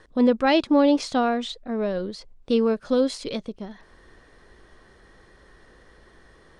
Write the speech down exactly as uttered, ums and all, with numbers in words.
When the bright morning stars arose, they were close to Ithaca.